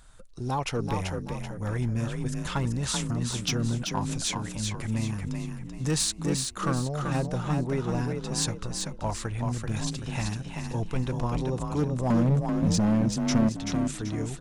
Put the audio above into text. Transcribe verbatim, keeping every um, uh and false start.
Lauterbeer, where he met with kindness from the German officer in command. This good colonel had the hungry lad to supper, offered him the best he had, opened a bottle of good wine, as I have tried to do for you,